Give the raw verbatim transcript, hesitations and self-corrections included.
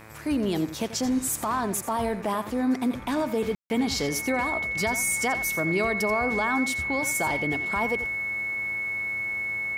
Premium kitchen, spa-inspired bathroom, and elevated finishes throughout. Just steps from your door, lounge poolside in a private